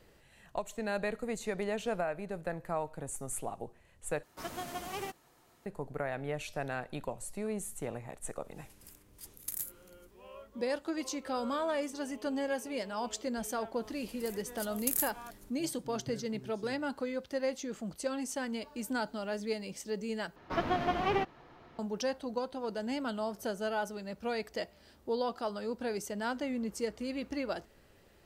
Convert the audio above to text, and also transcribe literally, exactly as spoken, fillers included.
Opština Berković obilježava Vidovdan kao krsnu slavu. Sve velikog broja mještana i gostiju iz cijele Hercegovine. Berkovići kao mala izrazito nerazvijena opština sa oko tri hiljade stanovnika nisu pošteđeni problema koji opterećuju funkcionisanje i znatno razvijenih sredina. U budžetu gotovo da nema novca za razvojne projekte. U lokalnoj upravi se nadaju inicijativi privat.